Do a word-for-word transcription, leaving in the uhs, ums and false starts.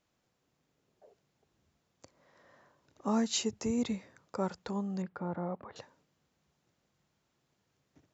а четыре картонный корабль